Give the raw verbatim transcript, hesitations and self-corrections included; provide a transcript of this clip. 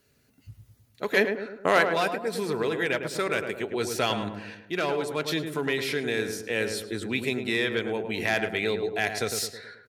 Okay. All right. Well, I think this was a really great episode. I think it was, um, you know, as much information as, as, as we can give and what we had available access